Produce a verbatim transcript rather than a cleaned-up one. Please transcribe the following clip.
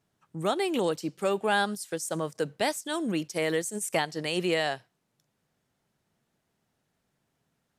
running loyalty programs for some of the best-known retailers in Scandinavia.